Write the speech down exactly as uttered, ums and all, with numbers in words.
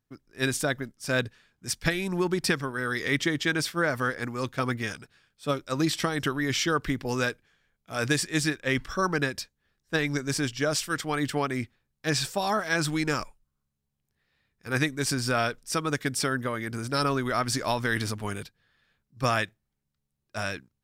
in a segment said, "This pain will be temporary. H H N is forever and will come again." So at least trying to reassure people that uh, this isn't a permanent thing, that this is just for twenty twenty as far as we know. And I think this is uh, some of the concern going into this. Not only we're obviously all very disappointed, but uh,